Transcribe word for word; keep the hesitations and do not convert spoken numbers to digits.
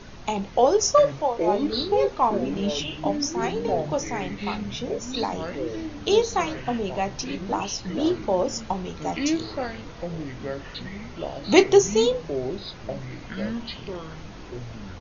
and also for a linear combination of sine and cosine functions like a sine omega t plus b cos omega t. With the same